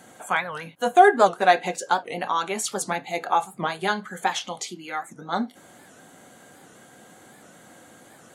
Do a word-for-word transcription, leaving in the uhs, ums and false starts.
Finally. The third book that I picked up in August was my pick off of my Young Professional T B R for the month.